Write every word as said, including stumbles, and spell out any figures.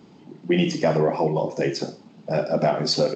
we need to gather a whole lot of data uh, about his service.